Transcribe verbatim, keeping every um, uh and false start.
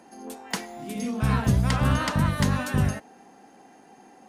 You might